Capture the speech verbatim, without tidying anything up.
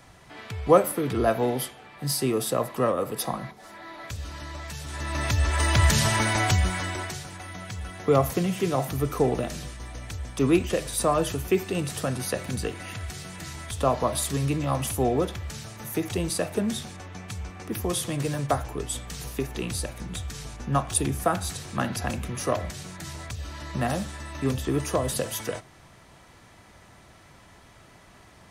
Work through the levels and see yourself grow over time. We are finishing off with a chord end. Do each exercise for fifteen to twenty seconds each. Start by swinging the arms forward for fifteen seconds, before swinging them backwards for fifteen seconds. Not too fast, maintain control. Now, you want to do a tricep stretch.